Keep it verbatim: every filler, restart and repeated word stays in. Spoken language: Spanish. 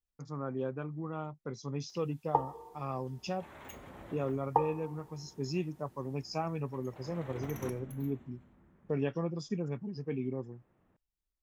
personalidad de alguna persona histórica a un chat y hablar de él de alguna cosa específica, por un examen o por lo que sea, me parece que podría ser muy útil. Pero ya con otros fines me parece peligroso.